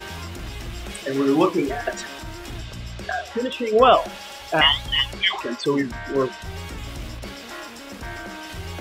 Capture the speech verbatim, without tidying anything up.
and we're looking at, at finishing well. Uh, okay, so we, we're